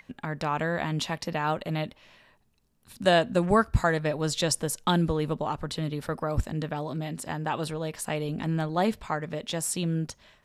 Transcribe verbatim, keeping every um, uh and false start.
our daughter and checked it out. And it, the the work part of it was just this unbelievable opportunity for growth and development. And that was really exciting. And the life part of it just seemed